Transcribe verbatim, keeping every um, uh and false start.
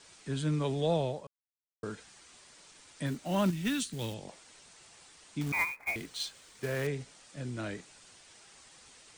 is in the law of the Lord, and on his law he meditates day and night.